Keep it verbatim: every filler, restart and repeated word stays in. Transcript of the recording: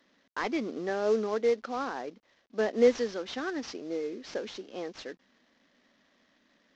I didn't know, nor did Clyde, but Missus O'Shaughnessy knew, so she answered,